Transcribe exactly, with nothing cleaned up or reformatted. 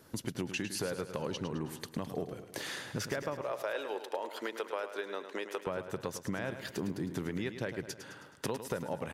Betrug geschützt werden, da ist noch Luft nach oben. Es gibt aber auch Fälle, wo die Bankmitarbeiterinnen und Mitarbeiter das gemerkt und interveniert haben, trotzdem aber